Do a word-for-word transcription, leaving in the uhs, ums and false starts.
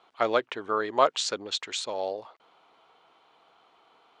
"I liked her very much," said Mister Saul.